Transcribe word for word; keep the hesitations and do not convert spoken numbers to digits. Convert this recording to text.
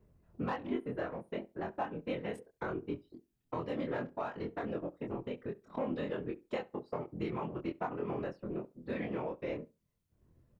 Malgré ces avancées, la parité reste un défi. En deux mille vingt-trois, les femmes ne représentaient que trente-deux virgule quatre pour cent des membres des parlements nationaux de l'Union européenne.